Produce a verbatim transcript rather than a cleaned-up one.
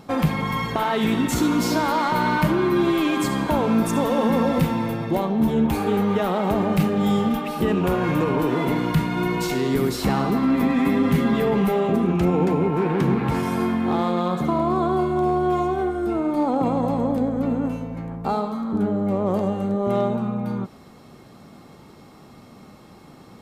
大院千山一重重，望眼天涯一片朦胧，只有相遇有梦梦。啊啊啊！